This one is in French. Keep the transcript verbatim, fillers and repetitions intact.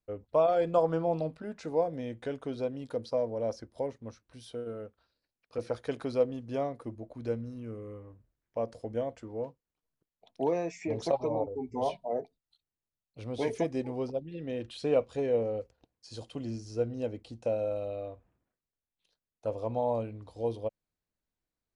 Euh, pas énormément non plus, tu vois, mais quelques amis comme ça, voilà, assez proches. Moi, je suis plus, euh, je préfère quelques amis bien que beaucoup d'amis euh, pas trop bien, tu vois. Ouais, je suis Donc ça, va, exactement comme je me toi. suis, Ouais, je me ouais, suis fait des exactement. nouveaux amis, mais tu sais, après, euh, c'est surtout les amis avec qui t'as, t'as vraiment une grosse relation.